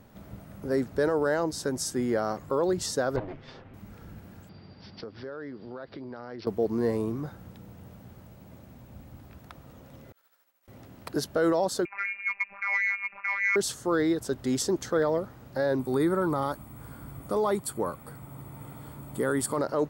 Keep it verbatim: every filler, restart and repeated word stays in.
They've been around since the uh, early seventies. It's a very recognizable name. This boat also is free. It's a decent trailer, and believe it or not, the lights work. Gary's going to open